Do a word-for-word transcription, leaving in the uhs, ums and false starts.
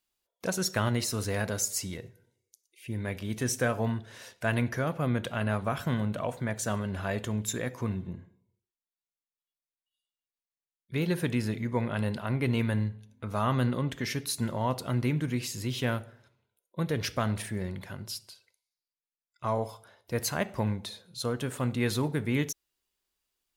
Das ist gar nicht so sehr das Ziel. Vielmehr geht es darum, deinen Körper mit einer wachen und aufmerksamen Haltung zu erkunden. Wähle für diese Übung einen angenehmen, warmen und geschützten Ort, an dem du dich sicher und entspannt fühlen kannst. Auch der Zeitpunkt sollte von dir so gewählt sein,